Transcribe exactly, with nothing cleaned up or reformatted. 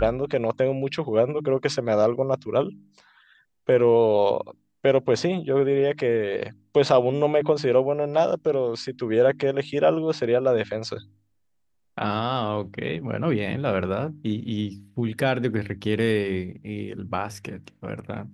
rapeando, que no tengo mucho jugando, creo que se me da algo natural, pero, pero pues sí, yo diría que pues aún no me considero bueno en nada, pero si tuviera que elegir algo sería la defensa. Ah, ok, bueno, bien, la verdad. Y, y full cardio que requiere eh, el básquet, la verdad.